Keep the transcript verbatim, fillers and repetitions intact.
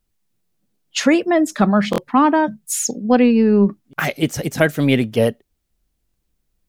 treatments, commercial products? What are you? I, it's it's hard for me to get